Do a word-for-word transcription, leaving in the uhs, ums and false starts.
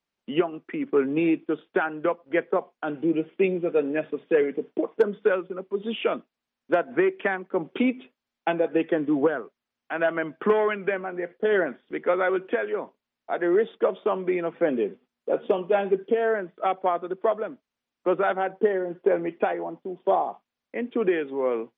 young people need to stand up, get up, and do the things that are necessary to put themselves in a position that they can compete and that they can do well. And I'm imploring them and their parents, because I will tell you, at the risk of some being offended, that sometimes the parents are part of the problem. Because I've had parents tell me, Taiwan too far. In today's world,